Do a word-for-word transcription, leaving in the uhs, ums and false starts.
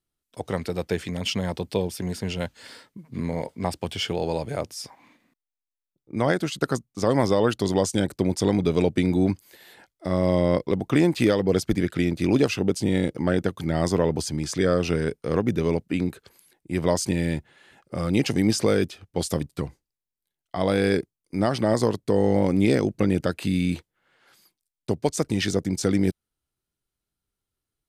okrem teda tej finančnej a toto si myslím, že no, nás potešilo oveľa viac. No a je to ešte taká zaujímavá záležitosť vlastne k tomu celému developingu, uh, lebo klienti, alebo respektíve klienti, ľudia všeobecne majú taký názor, alebo si myslia, že robiť developing je vlastne uh, niečo vymysleť, postaviť to. Ale náš názor to nie je úplne taký, to podstatnejšie za tým celým je